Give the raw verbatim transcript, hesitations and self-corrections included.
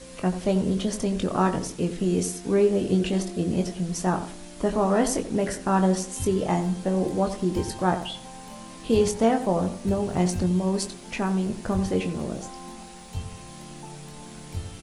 something interesting to others if he is really interested in it himself. The thoracic makes others see and feel what he describes. He is therefore known as the most charming conversationalist.